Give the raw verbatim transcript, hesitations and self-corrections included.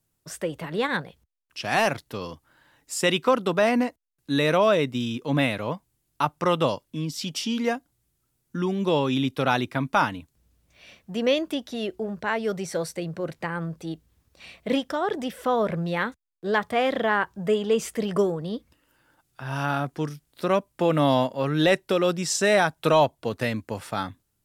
Ste italiane. Certo. Se ricordo bene, l'eroe di Omero approdò in Sicilia lungo i litorali campani. Dimentichi un paio di soste importanti. Ricordi Formia, la terra dei Lestrigoni? Ah, purtroppo no. Ho letto l'Odissea troppo tempo fa.